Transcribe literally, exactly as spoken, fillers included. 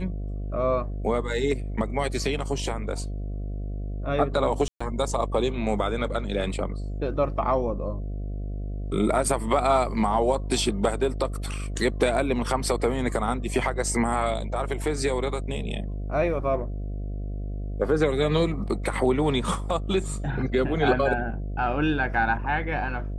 اه. وابقى ايه مجموعي تسعين اخش هندسه. ايوه حتى لو تمام. اخش هندسه اقاليم وبعدين ابقى انقل عين شمس. تقدر تعوض اه. للاسف بقى ما عوضتش، اتبهدلت اكتر، جبت اقل من خمسة وتمانين. كان عندي في حاجه اسمها انت عارف الفيزياء ورياضه اتنين يعني. ايوه طبعا. الفيزياء ورياضه دول كحولوني خالص جابوني الارض. انا اقول لك على حاجه، انا